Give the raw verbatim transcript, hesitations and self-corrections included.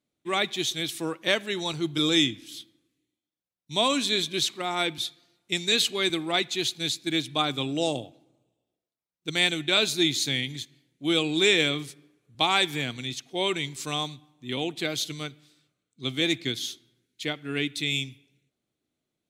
righteousness for everyone who believes. Moses describes in this way the righteousness that is by the law. The man who does these things will live by them. And he's quoting from the Old Testament, Leviticus chapter eighteen,